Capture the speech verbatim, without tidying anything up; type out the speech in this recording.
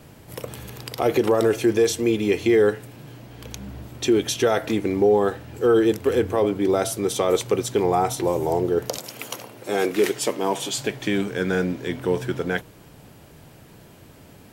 I could run her through this media here to extract even more, or it, it'd probably be less than the sawdust, but it's going to last a lot longer, and give it something else to stick to, and then it'd go through the next.